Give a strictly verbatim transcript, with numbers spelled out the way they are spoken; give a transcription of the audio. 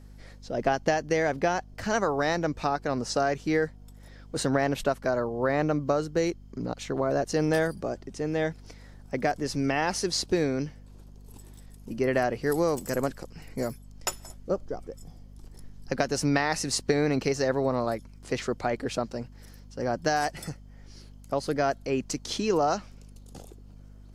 So I got that there. I've got kind of a random pocket on the side here with some random stuff. Got a random buzz bait. I'm not sure why that's in there, but it's in there. I got this massive spoon. You get it out of here. Whoa, got a bunch of, here. Whoop, dropped it. I got this massive spoon in case I ever want to like fish for pike or something. So I got that. Also got a tequila.